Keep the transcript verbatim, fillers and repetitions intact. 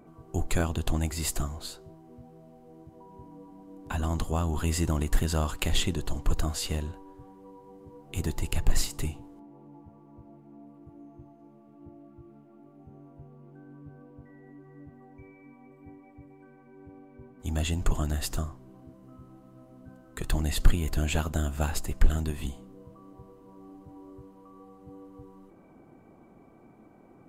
au cœur de ton existence, à l'endroit où résident les trésors cachés de ton potentiel et de tes capacités. Imagine pour un instant que ton esprit est un jardin vaste et plein de vie.